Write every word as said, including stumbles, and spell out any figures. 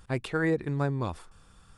I carry it in my muff.